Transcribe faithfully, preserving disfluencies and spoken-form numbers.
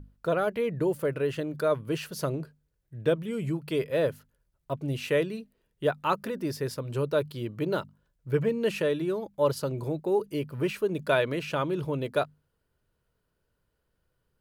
karate do federation का विश्व संघ, डब्ल्यू यू के एफ़, अपनी शैली या आकृति से समझौता किए बिना विभिन्न शैलियों और संघों को एक विश्व निकाय में शामिल होने का